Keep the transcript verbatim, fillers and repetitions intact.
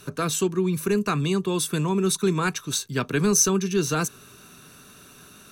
Está sobre o enfrentamento aos fenômenos climáticos e a prevenção de desastres.